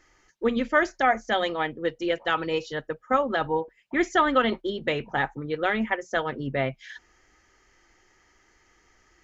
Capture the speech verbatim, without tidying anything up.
When you first start selling on with D S Domination at the pro level, you're selling on an eBay platform. You're learning how to sell on eBay.